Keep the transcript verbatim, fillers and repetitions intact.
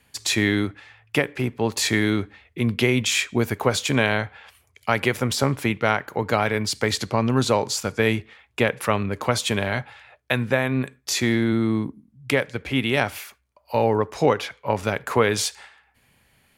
to get people to engage with a questionnaire. I give them some feedback or guidance based upon the results that they get from the questionnaire, and then to get the P D F or report of that quiz